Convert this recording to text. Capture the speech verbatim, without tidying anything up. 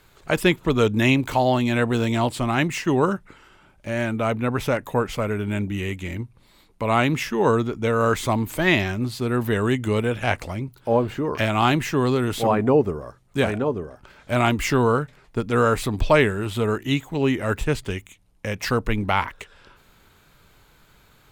I think for the name calling and everything else, and I'm sure, and I've never sat courtside at an N B A game, but I'm sure that there are some fans that are very good at heckling. Oh, I'm sure. And I'm sure there's some... Well, I know there are. Yeah. I know there are. And I'm sure that there are some players that are equally artistic at chirping back.